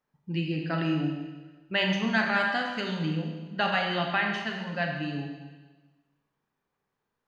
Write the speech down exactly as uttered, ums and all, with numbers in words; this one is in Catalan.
Digué Caliu, menys una rata fer el niu davall la panxa d'un gat viu.